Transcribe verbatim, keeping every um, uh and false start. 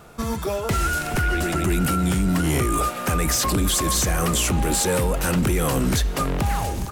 Bringing you new and exclusive sounds from Brazil and beyond.